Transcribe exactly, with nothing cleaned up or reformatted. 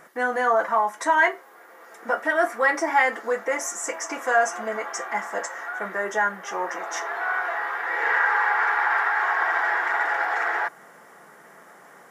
nil nil at half-time. But Plymouth went ahead with this sixty-first minute effort from Bojan Djordjic.